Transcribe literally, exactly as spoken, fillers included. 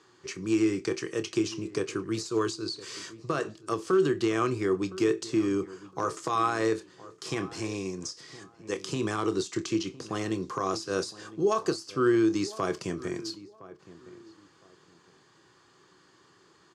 your media, you got your education, you got your resources. But uh, further down here, we get to our five campaigns that came out of the strategic planning process. Walk us through these five campaigns.